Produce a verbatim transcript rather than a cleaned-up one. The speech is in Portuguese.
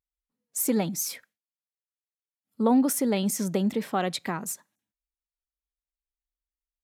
Silêncio. Longos silêncios dentro e fora de casa.